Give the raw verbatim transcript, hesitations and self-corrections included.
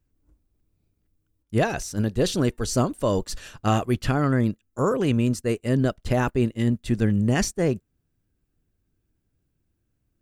Yes, and additionally, for some folks, uh, retiring early means they end up tapping into their nest egg